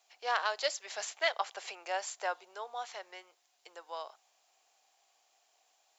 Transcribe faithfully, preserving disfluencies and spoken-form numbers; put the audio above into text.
Yeah, I'll just with a snap of the fingers there will be no more famine in the world.